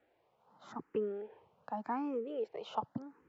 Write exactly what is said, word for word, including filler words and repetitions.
shopping gai gai you think it's like shopping